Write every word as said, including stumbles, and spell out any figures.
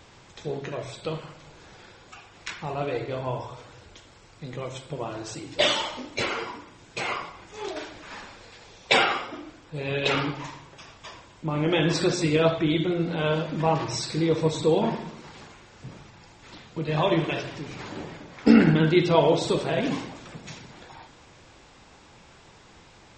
två gröfter. Alla väggar har en gröft på varje sida. Eh, Mange mennesker sier at Bibelen er vanskelig å forstå, og det har de jo rett i. Men de tar også feil.